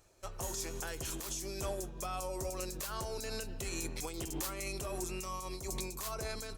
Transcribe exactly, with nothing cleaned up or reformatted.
Ocean, ay, what you know about rolling down in the deep? When your brain goes numb, you can call them.